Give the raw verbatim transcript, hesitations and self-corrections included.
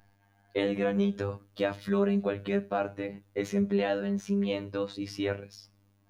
El granito, que aflora en cualquier parte, es empleado en cimientos y cierres.